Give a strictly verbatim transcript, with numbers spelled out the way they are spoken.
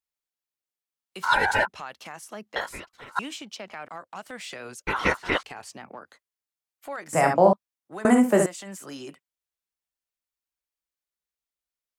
If you like podcasts like this, you should check out our other shows on the Podcast Network. For example, Women Physicians Lead,